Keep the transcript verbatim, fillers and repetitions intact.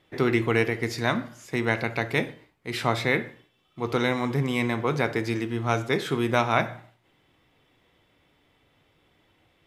তৈরি করে রেখেছিলাম সেই ব্যাটারটাকে এই সসের বোতলের মধ্যে নিয়ে নেব যাতে জিলিপি ভাজতে সুবিধা হয়।